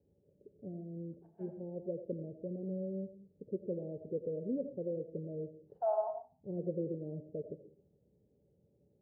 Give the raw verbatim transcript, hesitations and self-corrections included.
And you have like the muscle memory. It takes a while to get there. I think it's probably like the most aggravating aspect of